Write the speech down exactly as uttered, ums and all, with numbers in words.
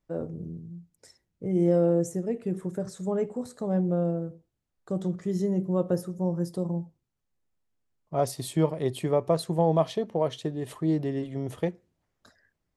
Euh, et euh, c'est vrai qu'il faut faire souvent les courses quand même euh, quand on cuisine et qu'on va pas souvent au restaurant. Ah, c'est sûr. Et tu vas pas souvent au marché pour acheter des fruits et des légumes frais?